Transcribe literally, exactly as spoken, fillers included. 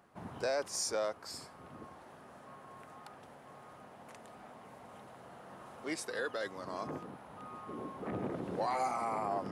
That sucks. At least the airbag went off. Wow.